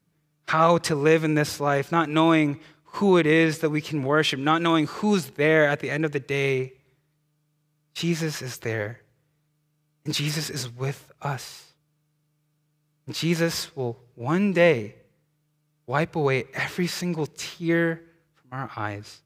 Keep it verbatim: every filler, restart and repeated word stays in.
how to live in this life, not knowing who it is that we can worship, not knowing who's there at the end of the day. Jesus is there, and Jesus is with us. And Jesus will one day wipe away every single tear from our eyes.